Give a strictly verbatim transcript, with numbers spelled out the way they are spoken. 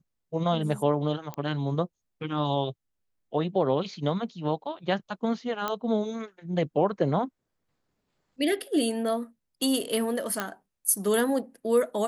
uno del mejor, uno de los mejores del mundo, pero hoy por hoy, si no me equivoco, ya está considerado como un deporte, ¿no? Mira qué lindo. Y es un, o sea, dura muy,